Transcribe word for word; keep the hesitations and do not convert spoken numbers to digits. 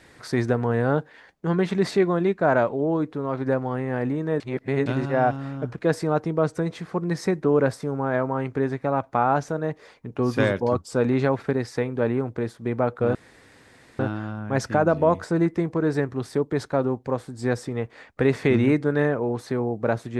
seis da manhã. Normalmente eles chegam ali, cara, oito, nove da manhã ali, né? De repente eles já. É Ah, porque assim, lá tem bastante fornecedor, assim, uma, é uma empresa que ela passa, né? Em todos os certo. boxes ali, já oferecendo ali um preço bem bacana. Ah, Mas cada entendi. box ali tem, por exemplo, o seu pescador, posso dizer assim, né? Uhum. Preferido, né? Ou o seu braço